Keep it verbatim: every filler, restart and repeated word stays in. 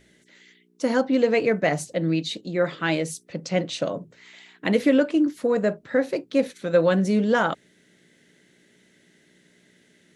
to help you live at your best and reach your highest potential. And if you're looking for the perfect gift for the ones you love,